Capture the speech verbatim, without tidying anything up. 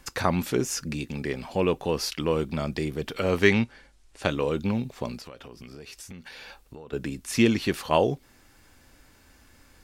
Kampfes gegen den Holocaust-Leugner David Irving, Verleugnung von zweitausendsechzehn, wurde die zierliche Frau